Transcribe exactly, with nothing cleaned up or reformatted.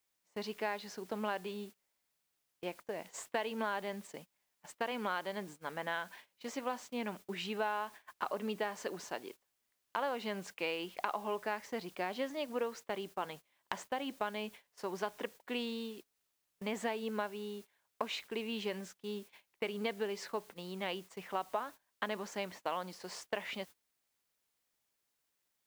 se říká, že jsou to mladí, jak to je, starý mládenci. A starý mládenec znamená, že si vlastně jenom užívá a odmítá se usadit. Ale o ženských a o holkách se říká, že z nich budou starý pany. A starý pany jsou zatrpklí, nezajímavý, ošklivý ženský, který nebyli schopní najít si chlapa, anebo se jim stalo něco strašně